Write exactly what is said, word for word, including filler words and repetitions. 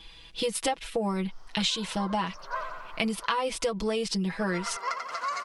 He had stepped forward as she fell back, and his eyes still blazed into hers.